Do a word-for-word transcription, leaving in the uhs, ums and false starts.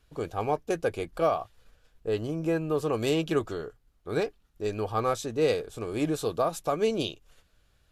に溜まってった結果、えー、人間のその免疫力のね、の話で、そのウイルスを出すために、